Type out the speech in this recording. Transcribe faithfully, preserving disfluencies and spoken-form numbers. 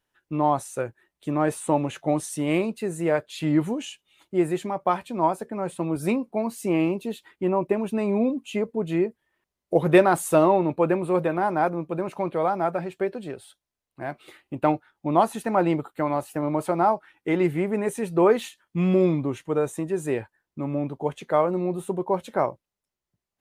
nossa que nós somos conscientes e ativos, e existe uma parte nossa que nós somos inconscientes e não temos nenhum tipo de ordenação, não podemos ordenar nada, não podemos controlar nada a respeito disso, né? Então, o nosso sistema límbico, que é o nosso sistema emocional, ele vive nesses dois mundos, por assim dizer, no mundo cortical e no mundo subcortical.